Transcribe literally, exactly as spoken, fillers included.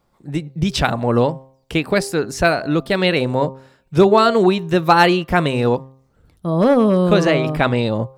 D- diciamolo, che questo sarà, lo chiameremo The One with the Vari Cameo. Oh. Cos'è il cameo?